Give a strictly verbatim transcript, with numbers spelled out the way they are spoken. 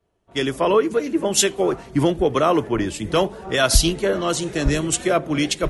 que ele falou, e eles vão, ser, e vão cobrá-lo por isso. Então, é assim que nós entendemos que a política